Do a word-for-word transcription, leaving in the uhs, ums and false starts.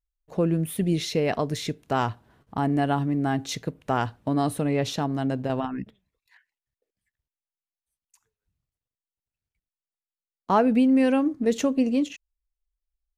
kolümsü bir şeye alışıp da anne rahminden çıkıp da ondan sonra yaşamlarına devam ediyor. Abi bilmiyorum ve çok ilginç.